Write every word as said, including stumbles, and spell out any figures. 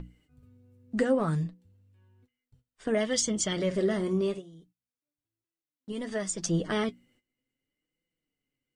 Go on. For ever since I live alone near the university I